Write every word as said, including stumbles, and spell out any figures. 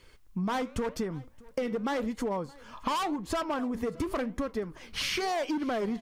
my totem and my rituals? How would someone with a different totem share in my rituals?